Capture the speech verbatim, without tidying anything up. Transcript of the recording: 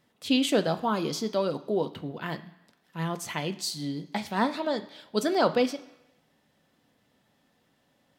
T 恤的话也是都有过图案，还有材质，哎，反正他们我真的有被